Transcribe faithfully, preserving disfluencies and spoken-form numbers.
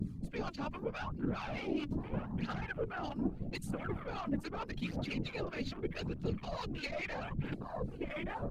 Let's be on top of a mountain, right? Kind of a mountain. It's sort of a mountain. It's about to keep changing elevation because it's a volcano. Volcano.